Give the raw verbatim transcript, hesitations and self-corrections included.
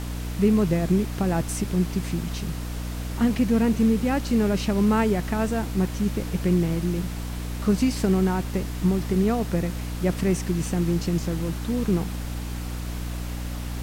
dei moderni palazzi pontifici. Anche durante i miei viaggi non lasciavo mai a casa matite e pennelli. Così sono nate molte mie opere, gli affreschi di San Vincenzo al Volturno,